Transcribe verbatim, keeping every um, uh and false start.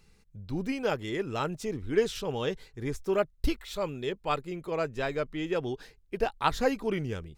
দু'দিন আগে লাঞ্চের ভিড়ের সময় রেস্তোরাঁর ঠিক সামনে পার্কিং করার জায়গা পেয়ে যাব এটা আশাই করিনি আমি!